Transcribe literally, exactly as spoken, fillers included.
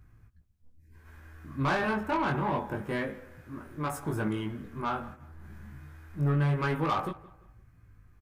Ma in realtà ma no, perché... Ma, ma scusami, ma non hai mai volato?